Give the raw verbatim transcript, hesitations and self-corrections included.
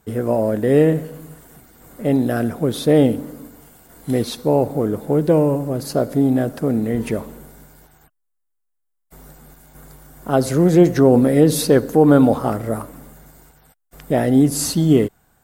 حواله ان الحسین مصباح الهدی و سفینة النجاة. از روز جمعه سوم محرم، یعنی سی